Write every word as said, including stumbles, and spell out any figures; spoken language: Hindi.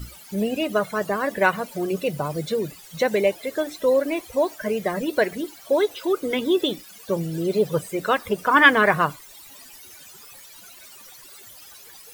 मेरे वफादार ग्राहक होने के बावजूद जब इलेक्ट्रिकल स्टोर ने थोक खरीदारी पर भी कोई छूट नहीं दी तो मेरे गुस्से का ठिकाना न रहा।